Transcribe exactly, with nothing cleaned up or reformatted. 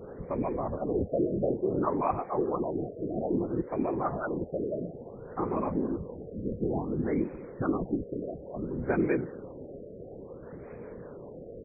صلى الله عليه وسلم إن الله أول محمد صلى الله عليه وسلم أمر بقيام الليل كما في الصلاة والمزمل